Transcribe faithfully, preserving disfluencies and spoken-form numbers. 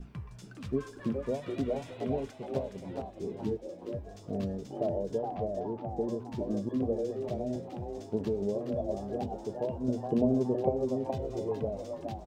یک پیشرفتی در همه اتفاق میفته، یک سعادت و یک خیر سعیدی برای همه بزرگواران و عزیزان اتفاق میفته. ما این رو بخواه بدیم که